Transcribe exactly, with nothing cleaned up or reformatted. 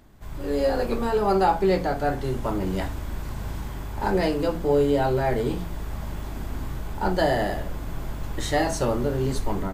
அதுக்கு மேலே வந்து அப்பீலேட் அத்தாரிட்டி இருப்பாங்க இல்லையா, அங்கே இங்கே போய் அல்லாடி அந்த ஷேர்ஸை வந்து ரிலீஸ் பண்ணுறாங்க.